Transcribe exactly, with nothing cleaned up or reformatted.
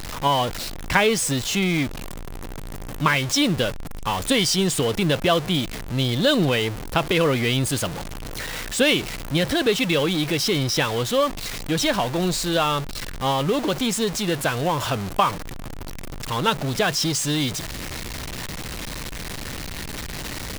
哦开始去买进的啊，最新锁定的标的，你认为它背后的原因是什么？所以你要特别去留意一个现象。我说有些好公司啊，啊，如果第四季的展望很棒，好，那股价其实已经